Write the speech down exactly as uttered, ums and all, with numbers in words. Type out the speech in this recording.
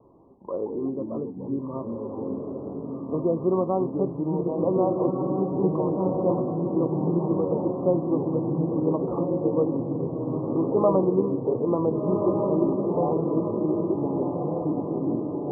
weil irgendwie das alles gegeben haben. Und ja, ich würde mal sagen, ich könnte viele ändern und in die Kommentare stellen, was ich noch viel über das Gespräch noch über die Videos, die noch kamen, die wollte ich immer meine Links, immer meine Videos, immer meine Links,